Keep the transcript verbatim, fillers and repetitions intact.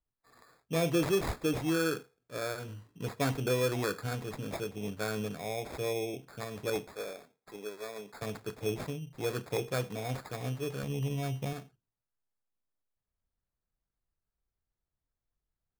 Now, does this, does your uh, responsibility or consciousness of the environment also translate to, to your own transportation? Do you ever take like mass transit or anything like that?